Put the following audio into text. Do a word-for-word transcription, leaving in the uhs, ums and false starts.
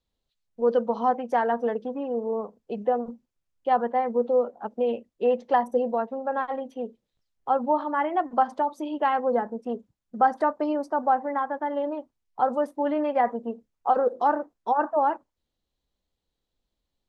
वो तो बहुत ही चालाक लड़की थी वो, एकदम क्या बताएं, वो तो अपने एट क्लास से ही बॉयफ्रेंड बना ली थी। और वो हमारे ना बस स्टॉप से ही गायब हो जाती थी। बस स्टॉप पे ही उसका बॉयफ्रेंड आता था लेने, और वो स्कूल ही नहीं जाती थी। और और और तो और